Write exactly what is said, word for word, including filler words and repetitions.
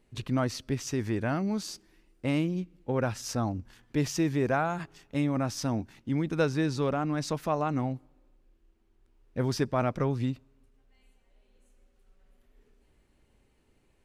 de que nós perseveramos em oração. Perseverar em oração. E muitas das vezes orar não é só falar, não. É você parar para ouvir.